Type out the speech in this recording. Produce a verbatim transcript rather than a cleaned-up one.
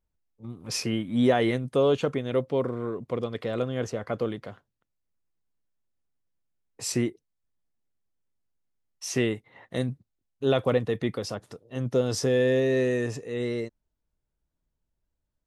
Mm, sí, y ahí en todo Chapinero por, por donde queda la Universidad Católica. Sí, sí, en la cuarenta y pico, exacto. Entonces, eh,